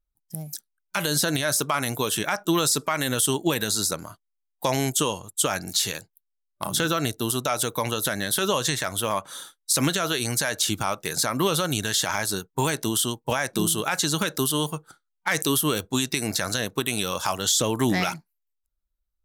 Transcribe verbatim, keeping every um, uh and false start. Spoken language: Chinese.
对啊，人生你看十八年过去啊，读了十八年的书，为的是什么？工作赚钱。哦、所以说你读书到最后工作赚钱，所以说我就想说、哦、什么叫做赢在起跑点上？如果说你的小孩子不会读书不爱读书、嗯、啊，其实会读书爱读书也不一定，讲真也不一定有好的收入啦。